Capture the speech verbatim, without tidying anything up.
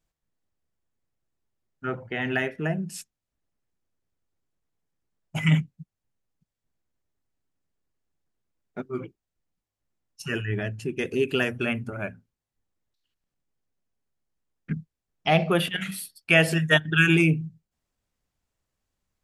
Okay, and life lines? चलेगा, ठीक है, एक लाइफ लाइन तो है। एंड क्वेश्चंस कैसे जनरली?